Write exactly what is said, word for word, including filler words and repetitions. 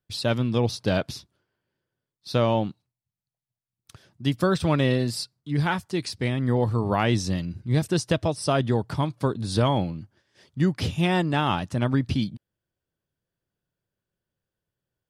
seven little steps. So the first one is you have to expand your horizon. You have to step outside your comfort zone. You cannot, and I repeat,